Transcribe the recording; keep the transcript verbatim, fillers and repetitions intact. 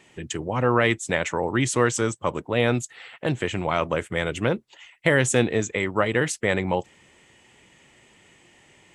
to water rights, natural resources, public lands, and fish and wildlife management. Harrison is a writer spanning multiple